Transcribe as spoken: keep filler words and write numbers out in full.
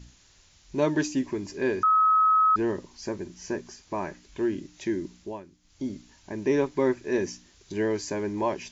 Number sequence is zero seven six five three two one E, and date of birth is zero seven March